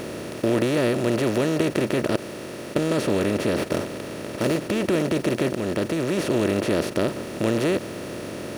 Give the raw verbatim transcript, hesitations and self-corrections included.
O D I म्हणजे one day cricket पन्नास ओव्हरींची असता आणि टी ट्वेंटी क्रिकेट म्हणटा ती वीस ओव्हरींची असता. म्हणजे